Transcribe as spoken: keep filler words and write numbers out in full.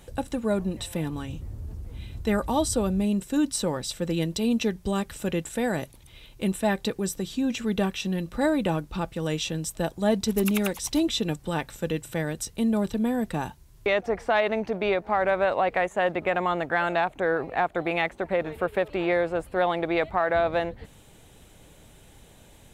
of the rodent family. They are also a main food source for the endangered black-footed ferret. In fact, it was the huge reduction in prairie dog populations that led to the near extinction of black-footed ferrets in North America. It's exciting to be a part of it. Like I said, to get them on the ground after, after being extirpated for fifty years is thrilling to be a part of. And